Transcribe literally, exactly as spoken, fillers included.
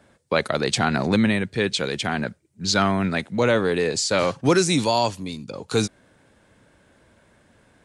Like, are they trying to eliminate a pitch? Are they trying to zone? Like, whatever it is. So what does evolve mean, though? Because